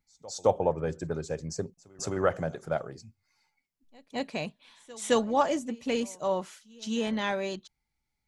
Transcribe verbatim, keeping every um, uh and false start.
stop a lot of those debilitating symptoms. So we recommend it for that reason. Okay. So what is the place of G n R H